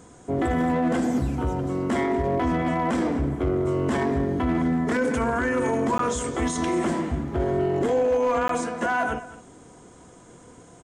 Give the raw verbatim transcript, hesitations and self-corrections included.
If the river was whiskey, oh, how's it diving?